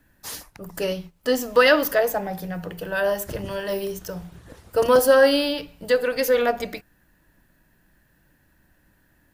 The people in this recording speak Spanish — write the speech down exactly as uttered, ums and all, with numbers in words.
Ok, entonces voy a buscar esa máquina porque la verdad es que no la he visto. Como soy, yo creo que soy la típica